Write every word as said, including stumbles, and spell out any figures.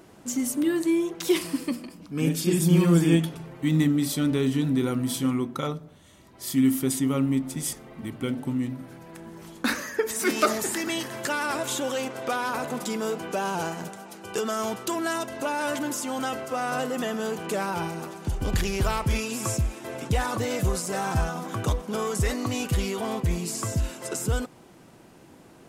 Métis Music. Métis Music, une émission des jeunes de la mission locale sur le festival Métis des Plaines Communes. Si on s'aimait grave, j'aurais pas contre qui me bat. Demain on tourne la page, même si on n'a pas les mêmes cas. On criera peace, et gardez vos armes. Quand nos ennemis crieront peace, ça sonne.